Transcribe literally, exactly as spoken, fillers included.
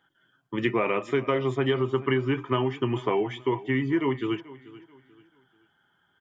В декларации также содержится призыв к научному сообществу активизировать изучение